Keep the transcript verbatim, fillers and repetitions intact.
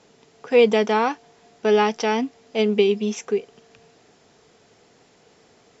Kueh Dadar Belacan and Baby Squid